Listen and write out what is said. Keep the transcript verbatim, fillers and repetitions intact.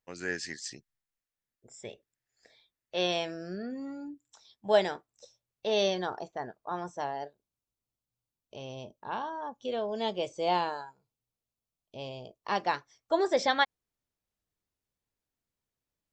Vamos a decir sí. Sí. Em, bueno, eh, no, esta no. Vamos a ver. Eh, ah, quiero una que sea eh, acá. ¿Cómo se llama?